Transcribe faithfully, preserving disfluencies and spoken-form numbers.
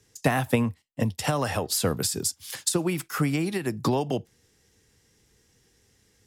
staffing, and telehealth services. So we've created a global